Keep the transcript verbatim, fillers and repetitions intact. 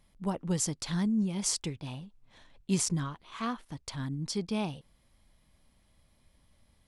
What was a ton yesterday is not half a ton today.